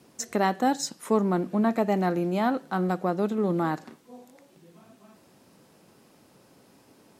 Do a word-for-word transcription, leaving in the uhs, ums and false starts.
Aquests cràters formen una cadena lineal en l'equador lunar.